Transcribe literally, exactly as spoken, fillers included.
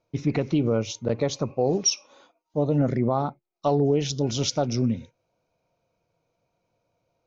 significatives d'aquesta pols poden arribar a l'oest dels Estats Units.